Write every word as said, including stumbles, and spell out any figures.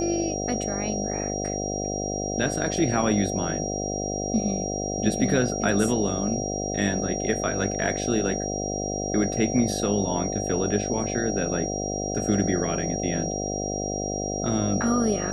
a drying rack. That's actually how I use mine. Mm-hmm. Just because mm-hmm. I live alone, and like if I like actually like it would take me so long to fill a dishwasher that like the food would be rotting at the end. Um, oh yeah.